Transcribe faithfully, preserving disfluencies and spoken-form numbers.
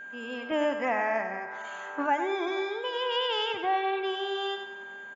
இடுக வல்லீர்களி